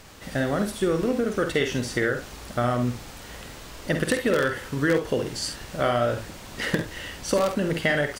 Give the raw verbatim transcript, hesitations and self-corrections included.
And I wanted to do a little bit of rotations here. Um, in particular, real pulleys. Uh, so often in mechanics,